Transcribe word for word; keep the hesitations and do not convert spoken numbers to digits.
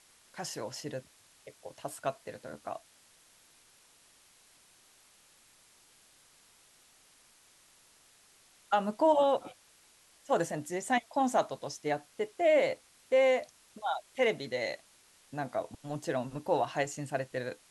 歌詞を知る、結構助かってるというか。あ、向こうそうですね、実際にコンサートとしてやってて、で、まあ、テレビで、なんか、もちろん向こうは配信されてる